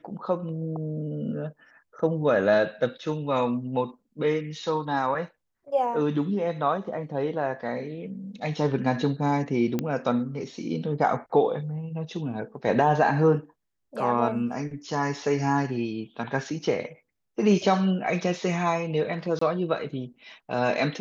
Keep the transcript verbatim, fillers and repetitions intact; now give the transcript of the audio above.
cũng không không gọi là tập trung vào một bên show nào ấy. Dạ. Ừ, đúng như em nói thì anh thấy là cái Anh Trai Vượt Ngàn Chông Gai thì đúng là toàn nghệ sĩ nơi gạo cội em ấy, nói chung là có vẻ đa dạng hơn. Dạ vâng. Còn Anh Trai Say Hi thì toàn ca sĩ trẻ. Thế thì trong Anh Trai Say Hi nếu em theo dõi như vậy thì ờ, em